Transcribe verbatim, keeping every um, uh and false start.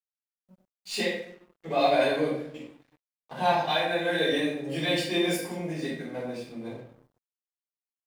Şey abi hani bu ha aynen öyle. Güneş, deniz, kum diyecektim ben de şimdi.